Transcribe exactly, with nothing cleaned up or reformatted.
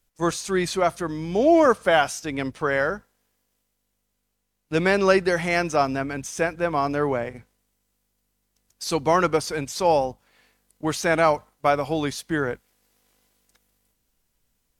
Verse three, so after more fasting and prayer, the men laid their hands on them and sent them on their way. So Barnabas and Saul were sent out by the Holy Spirit.